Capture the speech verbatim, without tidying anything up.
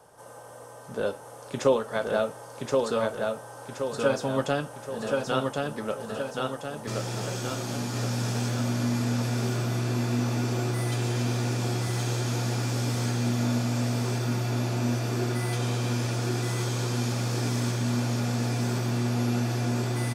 The controller crapped the out. Controller so, crapped out. Controller. Let's try this one more time. Let's try this one more time. Give it up. Let's try this one more time. Give it up.